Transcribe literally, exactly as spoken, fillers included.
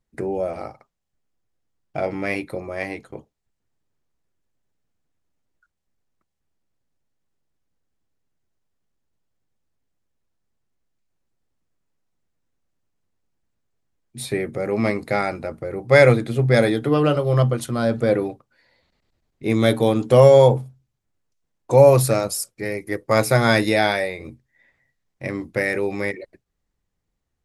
Tú a, a México, México. Sí, Perú me encanta, Perú. Pero si tú supieras, yo estuve hablando con una persona de Perú y me contó cosas que, que pasan allá en, en Perú. Mira,